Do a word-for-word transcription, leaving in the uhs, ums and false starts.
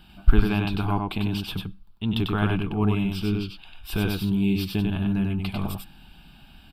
presented to Hopkins to integrated audiences first in Houston and then in California.